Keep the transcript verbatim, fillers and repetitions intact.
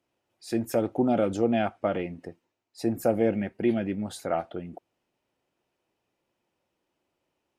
senza alcuna ragione apparente, senza averne prima dimostrato in